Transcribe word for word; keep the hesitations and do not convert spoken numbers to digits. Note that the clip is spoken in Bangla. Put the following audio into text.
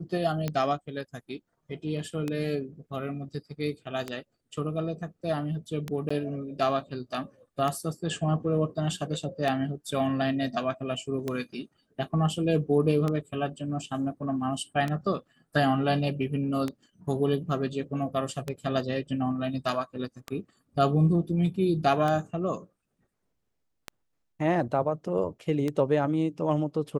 তে আমি দাবা খেলে থাকি। এটি আসলে ঘরের মধ্যে থেকেই খেলা যায়। ছোটকালে থাকতে আমি হচ্ছে বোর্ডের দাবা খেলতাম। তো আস্তে আস্তে সময় পরিবর্তনের সাথে সাথে আমি হচ্ছে অনলাইনে দাবা খেলা শুরু করে দিই। এখন আসলে বোর্ডে এভাবে খেলার জন্য সামনে কোনো মানুষ পায় না, তো তাই অনলাইনে বিভিন্ন ভৌগোলিক ভাবে যে কোনো কারোর সাথে খেলা যায়, এর জন্য অনলাইনে দাবা খেলে থাকি। তা বন্ধু, তুমি কি দাবা খেলো? হ্যাঁ, দাবা তো খেলি, তবে আমি তোমার মতো ছোট